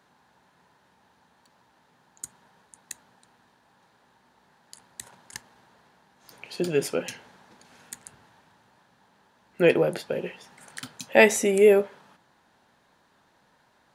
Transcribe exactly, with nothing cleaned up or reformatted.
Should do this way. Wait, web spiders. I see you.